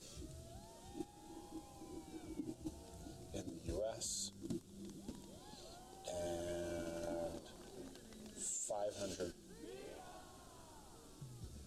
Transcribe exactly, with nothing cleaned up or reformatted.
in the U S and five hundred